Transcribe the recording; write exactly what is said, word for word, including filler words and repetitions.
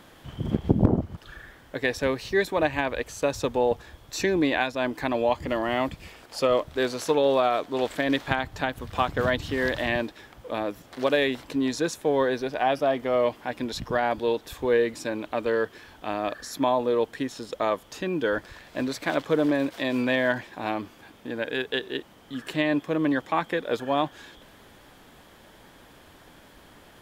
Okay, so here's what I have accessible to me as I'm kind of walking around. So there's this little uh, little fanny pack type of pocket right here, and uh, what I can use this for is this, as I go, I can just grab little twigs and other uh, small little pieces of tinder and just kind of put them in, in there. Um, you know, it, it, it, you can put them in your pocket as well.